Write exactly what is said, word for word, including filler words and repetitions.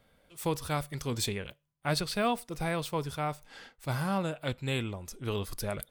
fotograaf introduceren. Hij zegt zelf dat hij als fotograaf verhalen uit Nederland wilde vertellen.